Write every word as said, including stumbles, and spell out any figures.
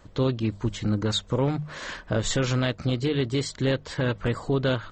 В итоге Путин и «Газпром». Все же на этой неделе десять лет прихода